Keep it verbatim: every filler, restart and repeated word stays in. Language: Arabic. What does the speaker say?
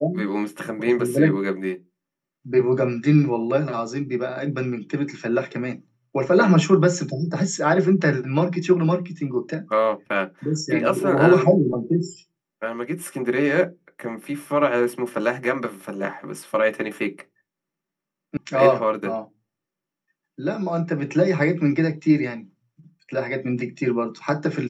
بيبقوا مستخبيين خلي بس بالك، بيبقوا جامدين. بيبقوا جامدين والله العظيم، بيبقى اجمل من كبده الفلاح كمان. والفلاح مم. مشهور بس بتاع- تحس عارف انت الماركت، شغل ماركتينج وبتاع. اه فعلا. بس في يعني اصلا وهو انا حلو ما نكذبش. أنا لما جيت اسكندريه كان في فرع اسمه فلاح جنب في فلاح، بس فرع تاني فيك. ايه اه الحوار ده؟ اه. لا ما انت بتلاقي حاجات من كده كتير يعني، بتلاقي حاجات من دي كتير برضه حتى في